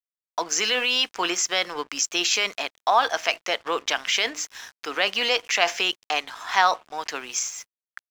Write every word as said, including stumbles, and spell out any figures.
Auxiliary policemen will be stationed at all affected road junctions to regulate traffic and help motorists.